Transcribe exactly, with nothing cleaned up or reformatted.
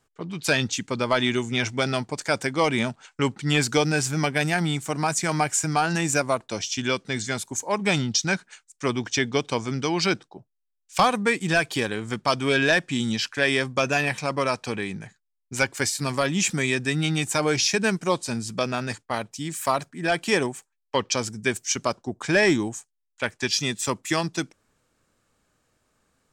Producenci podawali również błędną podkategorię lub niezgodne z wymaganiami informacje o maksymalnej zawartości lotnych związków organicznych w produkcie gotowym do użytku. Farby i lakiery wypadły lepiej niż kleje w badaniach laboratoryjnych. Zakwestionowaliśmy jedynie niecałe siedem procent zbadanych partii farb i lakierów, podczas gdy w przypadku klejów praktycznie co piąty